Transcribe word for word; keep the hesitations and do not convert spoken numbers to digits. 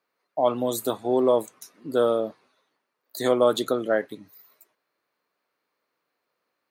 almost the whole of the theological writing.